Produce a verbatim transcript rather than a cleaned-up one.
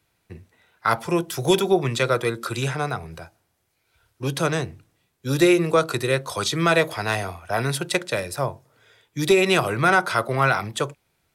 앞으로 두고두고 문제가 될 글이 하나 나온다. 루터는 유대인과 그들의 거짓말에 관하여 라는 소책자에서 유대인이 얼마나 가공할 암적